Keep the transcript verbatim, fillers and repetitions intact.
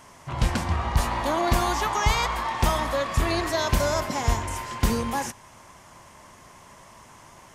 Don't lose your grip on the dreams of the past. You must